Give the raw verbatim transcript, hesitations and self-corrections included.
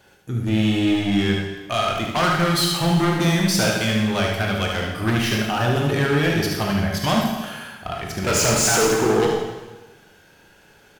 The uh, the Arcos homebrew game set in like kind of like a Grecian island area is coming next month. Uh, it's gonna that sounds so cool.